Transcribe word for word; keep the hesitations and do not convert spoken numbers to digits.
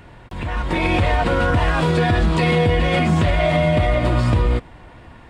Happy ever after did exist.